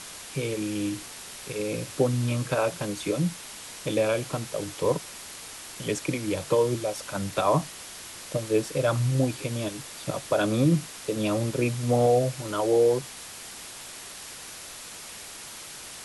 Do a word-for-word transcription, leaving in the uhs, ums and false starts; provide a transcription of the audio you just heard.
Él eh, ponía en cada canción, él era el cantautor, él escribía todo y las cantaba. Entonces era muy genial. O sea, para mí tenía un ritmo, una voz